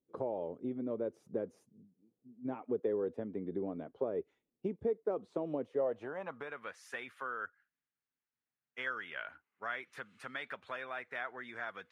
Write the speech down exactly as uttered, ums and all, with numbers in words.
call, even though that's that's not what they were attempting to do on that play. He picked up so much yards. You're in a bit of a safer area, right, to to make a play like that where you have a